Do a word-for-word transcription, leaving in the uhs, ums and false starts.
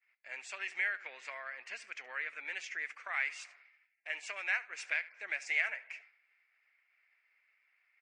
And so these miracles are anticipatory of the ministry of Christ, and so in that respect, they're messianic.